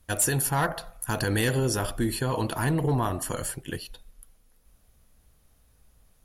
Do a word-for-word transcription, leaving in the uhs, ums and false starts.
Herzinfarkt hat er mehrere Sachbücher und einen Roman veröffentlicht.